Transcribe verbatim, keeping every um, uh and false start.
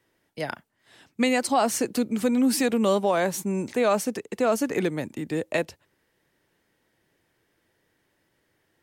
Ja. Men jeg tror også, du, for nu siger du noget, hvor jeg sådan, det er også et, det er også et element i det, at